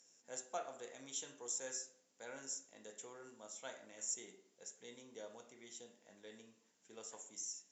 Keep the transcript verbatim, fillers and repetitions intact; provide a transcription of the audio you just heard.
As part of the admission process, parents and their children must write an essay explaining their motivation and learning philosophies.